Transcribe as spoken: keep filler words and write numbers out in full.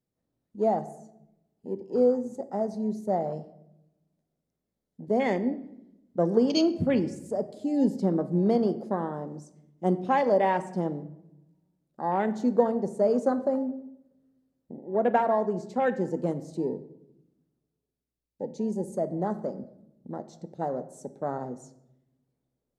Yes, it is as you say. Then the leading priests accused him of many crimes, and Pilate asked him, "Aren't you going to say something? What about all these charges against you?" But Jesus said nothing, much to Pilate's surprise.